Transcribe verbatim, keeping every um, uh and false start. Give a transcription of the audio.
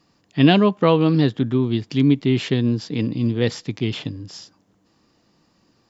Another problem has to do with limitations in investigations.